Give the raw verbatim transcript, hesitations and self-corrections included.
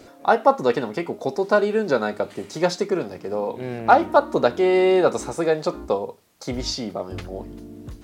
iPad だけでも結構事足りるんじゃないかっていう気がしてくるんだけど、うん、iPad だけだとさすがにちょっと厳しい場面も多い。